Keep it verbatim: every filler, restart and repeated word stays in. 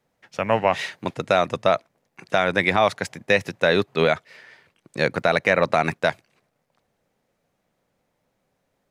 Sano vaan. Mutta tämä on, tota, tää on jotenkin hauskasti tehty tämä juttu ja, ja kun täällä kerrotaan, että